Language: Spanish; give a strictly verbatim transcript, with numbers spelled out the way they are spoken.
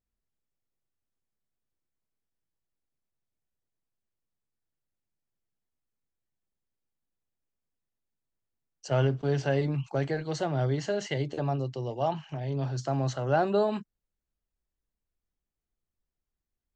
Sale, pues ahí cualquier cosa me avisas y ahí te mando todo, va. Ahí nos estamos hablando.